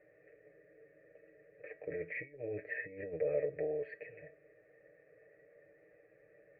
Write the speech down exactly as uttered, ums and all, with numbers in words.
Включи мультфильм Барбоскины.